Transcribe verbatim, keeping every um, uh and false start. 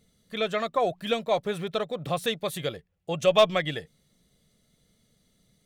ଓକିଲ ଜଣକ ଓକିଲଙ୍କ ଅଫିସ ଭିତରକୁ ଧସେଇ ପଶିଗଲେ ଓ ଜବାବ ମାଗିଲେ!